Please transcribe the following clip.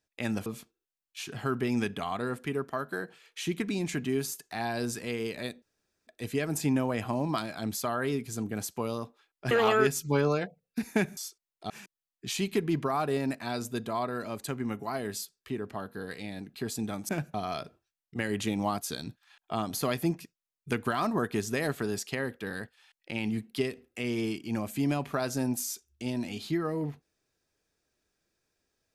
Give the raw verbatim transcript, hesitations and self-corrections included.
and the her being the daughter of Peter Parker, she could be introduced as a, a if you haven't seen No Way Home, I, I'm sorry, because I'm going to spoil an obvious spoiler. uh, she could be brought in as the daughter of Tobey Maguire's Peter Parker and Kirsten Dunst's uh, Mary Jane Watson. Um, so I think the groundwork is there for this character, and you get a, you know, a female presence in a hero